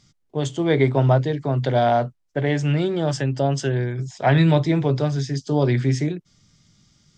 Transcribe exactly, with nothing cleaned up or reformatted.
pues tuve que combatir contra tres niños, entonces, al mismo tiempo, entonces sí estuvo difícil.